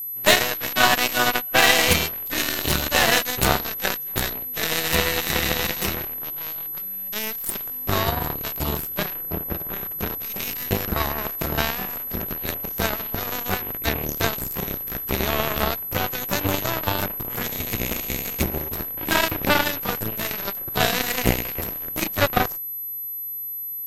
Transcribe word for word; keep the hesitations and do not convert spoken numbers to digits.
Everybody gonna pray to that strong judgment day. All the close friends will be off the land. Let them know, they shall see. We all are brothers and we all are free. Mankind was made of clay. Each of us